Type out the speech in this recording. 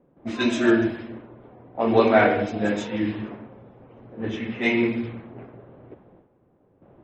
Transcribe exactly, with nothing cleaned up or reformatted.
centered on what matters, and that's you. And that you came